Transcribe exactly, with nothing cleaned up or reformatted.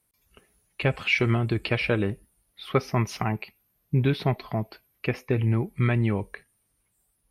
quatre chemin de Cachalet, soixante-cinq, deux cent trente, Castelnau-Magnoac